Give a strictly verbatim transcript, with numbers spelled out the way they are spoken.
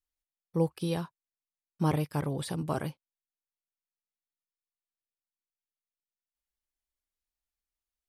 Lukija Marika Rosenborg.